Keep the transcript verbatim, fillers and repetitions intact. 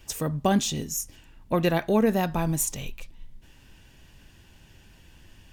for bunches, or did I order that by mistake?